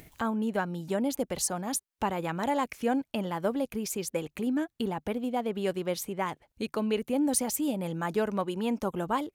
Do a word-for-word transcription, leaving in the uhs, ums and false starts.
ha unido a millones de personas para llamar a la acción en la doble crisis del clima y la pérdida de biodiversidad, y convirtiéndose así en el mayor movimiento global